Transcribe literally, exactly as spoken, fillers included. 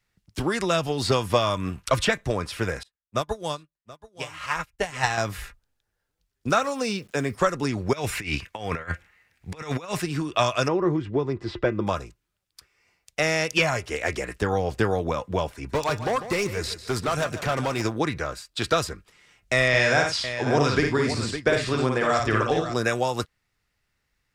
three levels of um, of checkpoints for this. Number one, number one, you have to have not only an incredibly wealthy owner, but a wealthy who uh, an owner who's willing to spend the money. And yeah, I get, I get it. They're all they're all well, wealthy, but like Mark Davis does not have the kind of money that Woody does. Just doesn't. And that's and one of the big reasons, especially when they're out there in Oakland. And while the